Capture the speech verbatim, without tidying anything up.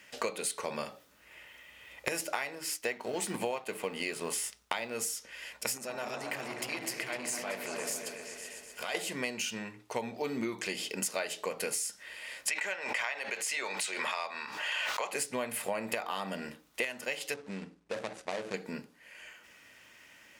Gottes komme. Es ist eines der großen Worte von Jesus, eines, das in seiner Radikalität keinen Zweifel lässt. Reiche Menschen kommen unmöglich ins Reich Gottes. Sie können keine Beziehung zu ihm haben. Gott ist nur ein Freund der Armen, der Entrechteten, der Verzweifelten.